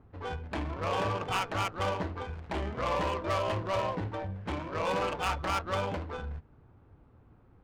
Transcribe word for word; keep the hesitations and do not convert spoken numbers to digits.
Roll, hot rod, roll. Roll, roll, roll. Roll, hot rod, roll.